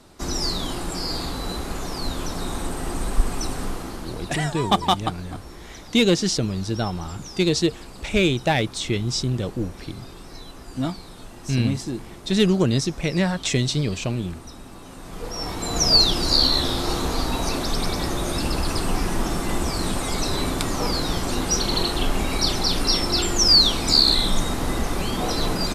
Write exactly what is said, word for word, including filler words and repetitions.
针对我一样这样。第二个是什么你知道吗？第二个是佩戴全新的物品。啊？什么意思？嗯、就是如果你是佩，那它全新有双赢。